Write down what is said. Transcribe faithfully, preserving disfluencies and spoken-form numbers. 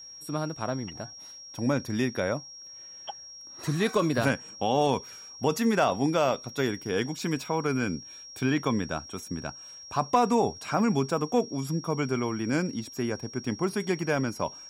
쓰면 하는 바람입니다. 정말 들릴까요? 들릴 겁니다. 네. 어, 멋집니다. 뭔가 갑자기 이렇게 애국심이 차오르는 들릴 겁니다. 좋습니다. 바빠도 잠을 못 자도 꼭 우승컵을 들어올리는 이십 세 이하 대표팀 볼수 있길 기대하면서